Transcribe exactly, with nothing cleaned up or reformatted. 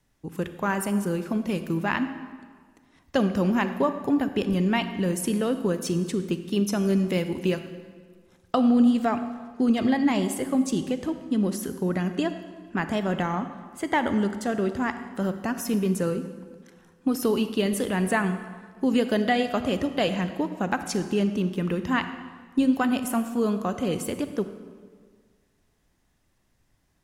vượt qua ranh giới không thể cứu vãn. Tổng thống Hàn Quốc cũng đặc biệt nhấn mạnh lời xin lỗi của chính Chủ tịch Kim Jong-un về vụ việc. Ông Moon hy vọng vụ nhầm lẫn này sẽ không chỉ kết thúc như một sự cố đáng tiếc, mà thay vào đó sẽ tạo động lực cho đối thoại và hợp tác xuyên biên giới. Một số ý kiến dự đoán rằng vụ việc gần đây có thể thúc đẩy Hàn Quốc và Bắc Triều Tiên tìm kiếm đối thoại, nhưng quan hệ song phương có thể sẽ tiếp tục